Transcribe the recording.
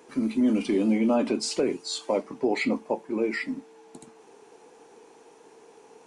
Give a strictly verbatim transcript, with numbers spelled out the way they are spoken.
community in the United States by proportion of population.